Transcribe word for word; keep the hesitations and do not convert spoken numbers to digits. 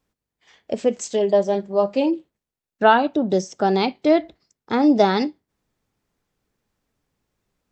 If it still doesn't working, try to disconnect it and then